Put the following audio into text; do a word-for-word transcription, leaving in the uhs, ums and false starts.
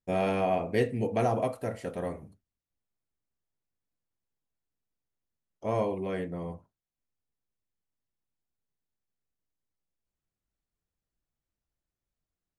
فبقيت م- بلعب اكتر شطرنج. اه اونلاين اه.